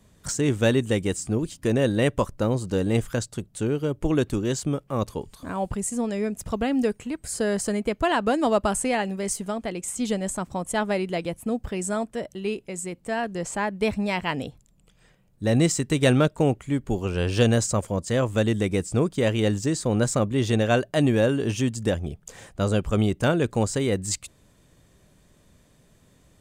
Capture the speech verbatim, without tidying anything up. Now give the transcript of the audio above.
C'est Vallée de la Gatineau qui connaît l'importance de l'infrastructure pour le tourisme, entre autres. Alors, on précise, on a eu un petit problème de clip. Ce, ce n'était pas la bonne, mais on va passer à la nouvelle suivante. Alexis, Jeunesse sans frontières, Vallée de la Gatineau présente les états de sa dernière année. L'année s'est également conclue pour Jeunesse sans frontières, Vallée de la Gatineau, qui a réalisé son assemblée générale annuelle jeudi dernier. Dans un premier temps, le conseil a discuté